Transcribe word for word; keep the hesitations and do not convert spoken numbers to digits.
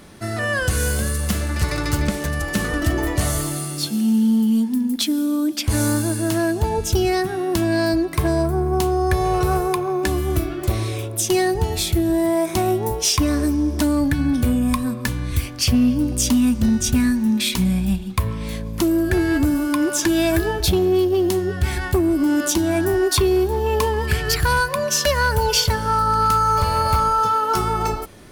君住长江头，江水向东流，只见江水不见君，不见君。